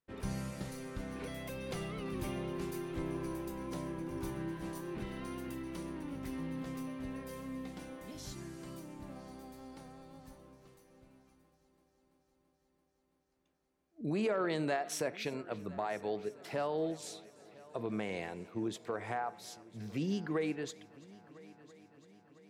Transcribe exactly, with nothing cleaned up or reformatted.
We are in that section of the Bible that tells of a man who is perhaps the greatest